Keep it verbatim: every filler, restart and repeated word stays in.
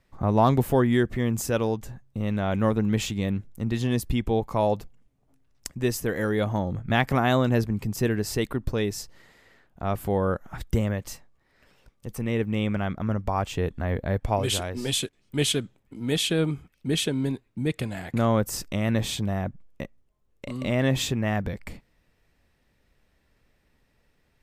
Uh, long before Europeans settled in uh, northern Michigan, indigenous people called this their area home. Mackinac Island has been considered a sacred place uh, for, oh, damn it, it's a native name, and I'm I'm going to botch it, and I, I apologize. Misha, Misha, Misha, Misha, Mickinac. No, it's Anishinab, mm. Anishinaabic.